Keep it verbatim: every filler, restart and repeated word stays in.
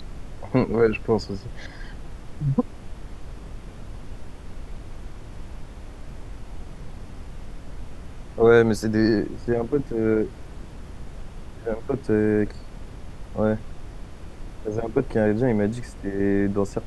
Ouais, je pense aussi. Ouais, mais c'est des... c'est un pote, euh, j'ai un pote, euh, qui... ouais. J'ai un pote qui, un il m'a dit que c'était dans certains